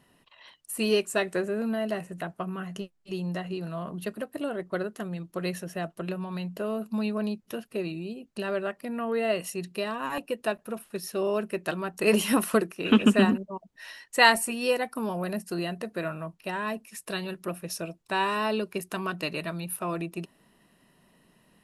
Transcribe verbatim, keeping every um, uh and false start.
Sí, exacto, esa es una de las etapas más li- lindas y uno, yo creo que lo recuerdo también por eso, o sea, por los momentos muy bonitos que viví. La verdad que no voy a decir que, ay, qué tal profesor, qué tal materia, porque, o sea, no, o sea, sí era como buen estudiante, pero no que, ay, qué extraño el profesor tal o que esta materia era mi favorita.